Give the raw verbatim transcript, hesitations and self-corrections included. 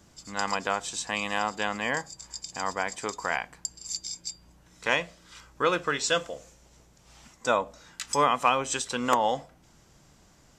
Now my dot's just hanging out down there. Now we're back to a crack. Okay? Really pretty simple. So, for, if I was just to null